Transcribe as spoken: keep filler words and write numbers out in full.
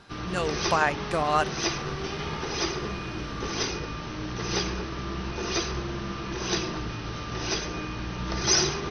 No, by God.